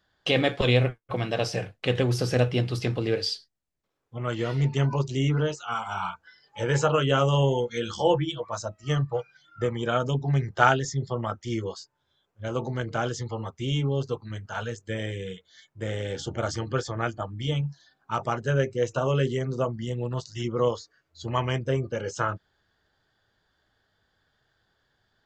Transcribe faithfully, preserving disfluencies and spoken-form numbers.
¿Qué me podrías recomendar hacer? ¿Qué te gusta hacer a ti en tus tiempos libres? Bueno, yo en mis tiempos libres ah, he desarrollado el hobby o pasatiempo de mirar documentales informativos. Mirar documentales informativos, documentales de, de superación personal también. Aparte de que he estado leyendo también unos libros sumamente interesantes.